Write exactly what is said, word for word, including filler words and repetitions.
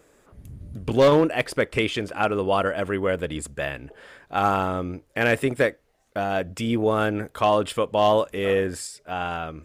blown expectations out of the water everywhere that he's been. Um, and I think that uh, D one college football is um,